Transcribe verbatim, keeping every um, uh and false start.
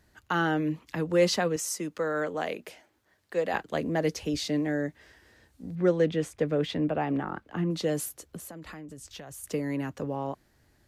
Um, I wish I was super like good at like meditation or religious devotion, but I'm not. I'm just, sometimes it's just staring at the wall.